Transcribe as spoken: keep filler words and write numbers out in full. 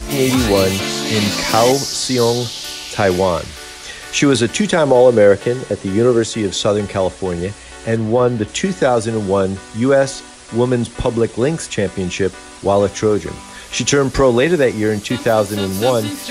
eighty-one in Kaohsiung, Taiwan. She was a two-time All-American at the University of Southern California and won the two thousand one U S Women's Public Links Championship while a Trojan. She turned pro later that year in two thousand one